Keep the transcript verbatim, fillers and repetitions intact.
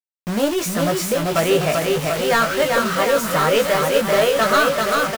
मेरी समझ से परे है कि आखिर तुम्हारे सारे दर्द गए कहाँ?